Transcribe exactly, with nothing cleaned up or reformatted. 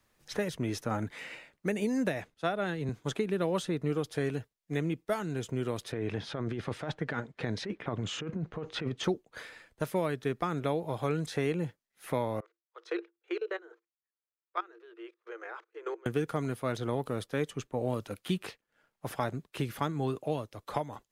statsministeren. Men inden da, så er der en måske lidt overset nytårstale, nemlig børnenes nytårstale, som vi for første gang kan se klokken sytten på T V to. Der får et barn lov at holde en tale for at fortælle hele landet. Barnet ved vi ikke, hvem er endnu, men vedkommende får altså lov at gøre status på året, der gik, og fra, kigge frem mod året, der kommer.